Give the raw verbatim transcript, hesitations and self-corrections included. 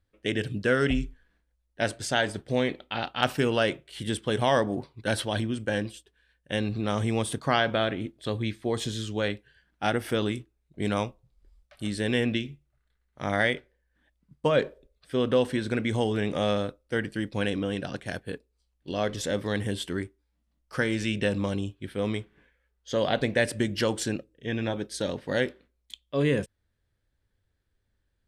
They did him dirty. That's besides the point. I, I feel like he just played horrible. That's why he was benched. And now he wants to cry about it. So he forces his way out of Philly. You know, he's in Indy. All right. But Philadelphia is going to be holding a thirty-three point eight million dollars cap hit. Largest ever in history. Crazy dead money. You feel me? So I think that's big jokes in, in and of itself, right? Oh, yeah.